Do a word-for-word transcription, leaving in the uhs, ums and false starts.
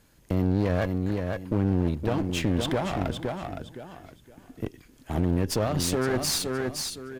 And yet, and yet when we don't when we choose don't God, choose God, God, it, I mean, it's us, or it's, or it's, or it's